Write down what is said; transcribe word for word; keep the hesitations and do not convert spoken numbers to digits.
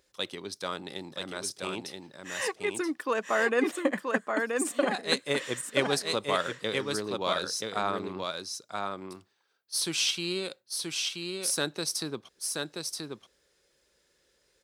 like it was done in like M S Paint. In M S Paint. Get some clip art in some clip art in there. Yeah, it, it, it, it was clip art. It, it, it, it was really was. It um, really was. Um, so she, so she sent this to the sent this to the.